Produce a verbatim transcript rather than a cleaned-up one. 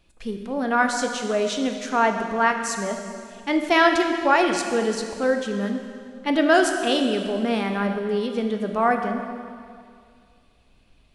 People in our situation have tried the blacksmith, and found him quite as good as a clergyman, and a most amiable man, I believe, into the bargain.